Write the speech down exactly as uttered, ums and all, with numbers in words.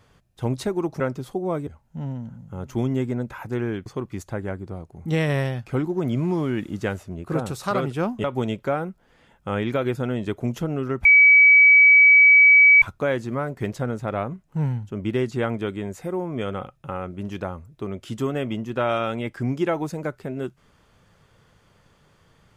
정책으로 군한테 소구하게 해요. 음. 아, 좋은 얘기는 다들 서로 비슷하게 하기도 하고. 예. 결국은 인물이지 않습니까? 그렇죠. 사람이죠. 그러다 보니까 어, 일각에서는 이제 공천룰을 바꿔야지만 괜찮은 사람, 음. 좀 미래지향적인 새로운 면화, 아, 민주당 또는 기존의 민주당의 금기라고 생각했는